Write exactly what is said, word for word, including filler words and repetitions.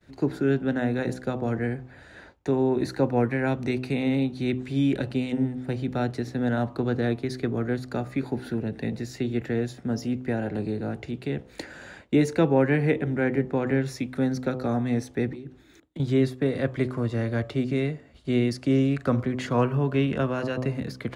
खूबसूरत बनाएगा इसका बॉर्डर। तो इसका बॉर्डर आप देखें, ये भी अगेन वही बात जैसे मैंने आपको बताया कि इसके बॉर्डर्स काफ़ी खूबसूरत हैं, जिससे ये ड्रेस मज़ीद प्यारा लगेगा। ठीक है, ये इसका बॉर्डर है, एम्ब्रॉयडर्ड बॉर्डर, सीक्वेंस का काम है इस पर भी, ये इस पर एप्लिक हो जाएगा। ठीक है, ये इसकी कंप्लीट शॉल हो गई। अब आ जाते हैं इसके